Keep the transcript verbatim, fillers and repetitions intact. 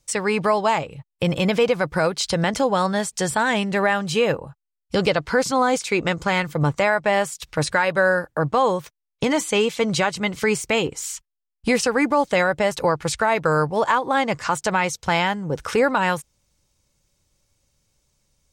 Cerebral Way, an innovative approach to mental wellness designed around you. You'll get a personalized treatment plan from a therapist, prescriber, or both in a safe and judgment-free space. Your Cerebral therapist or prescriber will outline a customized plan with clear milestones